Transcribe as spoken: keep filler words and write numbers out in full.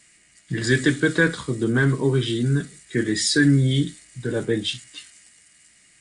Ils étaient peut-être de même origine que les Sognies de la Belgique.